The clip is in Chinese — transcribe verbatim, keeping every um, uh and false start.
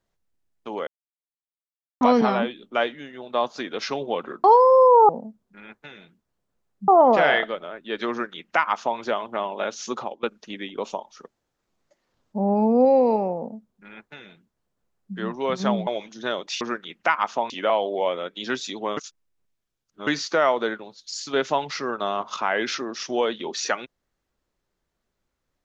对，把它来来运用到自己的生活之中。哦，嗯哼，哦，这个呢，也就是你大方向上来思考问题的一个方式。哦，嗯哼，比如说像我跟我们之前有提，就是你大方提到过的，你是喜欢 freestyle 的这种思维方式呢，还是说有详